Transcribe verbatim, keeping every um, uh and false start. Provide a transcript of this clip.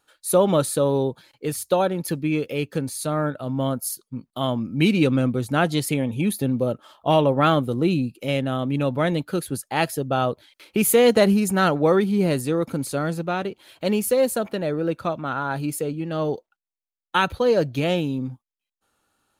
So much so it's starting to be a concern amongst um, media members, not just here in Houston, but all around the league. And, um, you know, Brandon Cooks was asked about, he said that he's not worried. He has zero concerns about it. And he said something that really caught my eye. He said, you know, I play a game